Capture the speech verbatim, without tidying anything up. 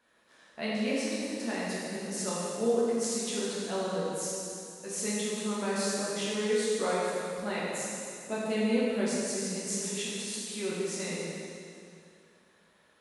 and yet it contains within itself all the constituent elements essential to a most luxurious growth of plants, but their mere presence is insufficient to secure this end.